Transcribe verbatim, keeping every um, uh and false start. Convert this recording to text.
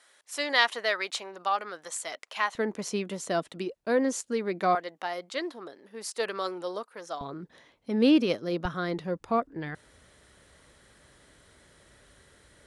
Soon after their reaching the bottom of the set, Catherine perceived herself to be earnestly regarded by a gentleman who stood among the lookers-on, immediately behind her partner.